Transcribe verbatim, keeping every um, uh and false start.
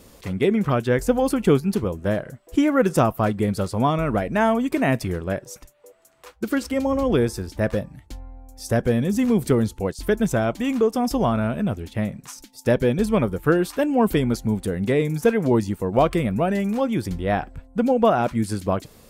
ten gaming projects have also chosen to build there. Here are the top five games of Solana right now you can add to your list. The first game on our list is STEPN. STEPN is a move-to-earn sports fitness app being built on Solana and other chains. STEPN is one of the first and more famous move-to-earn games that rewards you for walking and running while using the app. The mobile app uses blockchain